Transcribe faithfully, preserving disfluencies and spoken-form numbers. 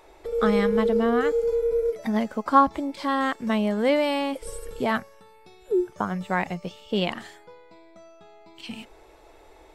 I am Madam Moa, a local carpenter. Mayor Lewis. Yeah. Farm's right over here. Okay.